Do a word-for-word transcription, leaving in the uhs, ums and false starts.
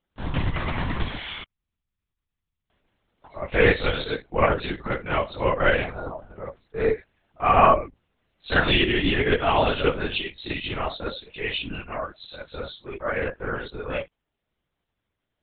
Okay, so just one or two quick notes about writing. Um, certainly you need a good knowledge of the C G M O S specification in order to successfully write it. There is the like